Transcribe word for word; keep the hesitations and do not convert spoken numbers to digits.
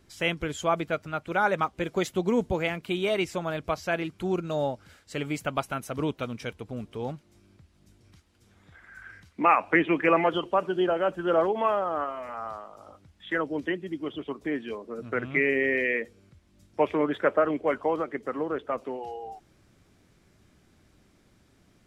sempre il suo habitat naturale, ma per questo gruppo che anche ieri, insomma, nel passare il turno se l'è vista abbastanza brutta ad un certo punto? Ma penso che la maggior parte dei ragazzi della Roma siano contenti di questo sorteggio, uh-huh. perché possono riscattare un qualcosa che per loro è stato